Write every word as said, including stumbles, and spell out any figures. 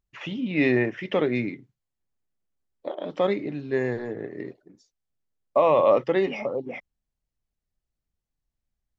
في في طريقين. آه، طريق ال اه آه، طريق الح...